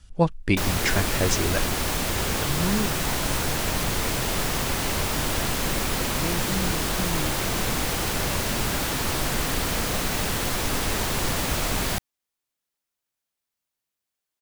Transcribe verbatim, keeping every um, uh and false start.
What beaten track has he left?